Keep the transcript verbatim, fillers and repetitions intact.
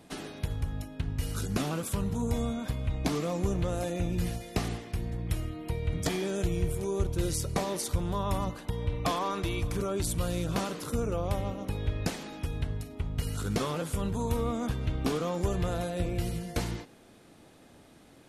Genade van bo, oral oor my. Deur die woord is als gemaak, aan die kruis my hart geraak. Genade van bo, oral oor my.